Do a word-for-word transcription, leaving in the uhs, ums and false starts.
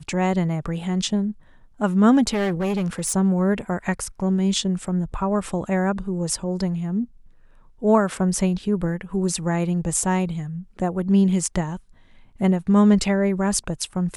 dread and apprehension, of momentary waiting for some word or exclamation from the powerful Arab who was holding him, or from Saint Hubert who was riding beside him, that would mean his death, and of momentary respites from